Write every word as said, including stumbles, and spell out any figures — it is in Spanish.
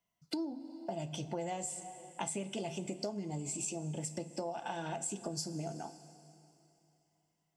tú para que puedas hacer que la gente tome una decisión respecto a si consume o no.